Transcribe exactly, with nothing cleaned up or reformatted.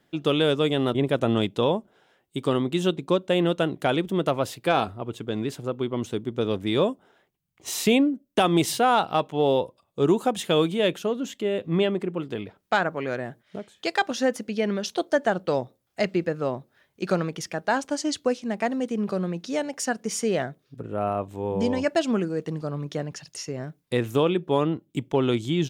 Το λέω εδώ για να γίνει κατανοητό. Η οικονομική ζωτικότητα είναι όταν καλύπτουμε τα βασικά από τις επενδύσεις, αυτά που είπαμε στο επίπεδο δύο, συν τα μισά από ρούχα, ψυχαγωγία, εξόδους και μία μικρή πολυτέλεια. Πάρα πολύ ωραία. Εντάξει. Και κάπως έτσι πηγαίνουμε στο τέταρτο επίπεδο οικονομικής κατάστασης που έχει να κάνει με την οικονομική ανεξαρτησία. Μπράβο. Δίνω, για πες μου λίγο για την οικονομική ανεξαρτησία. Εδώ λοιπόν υπολογίζουμε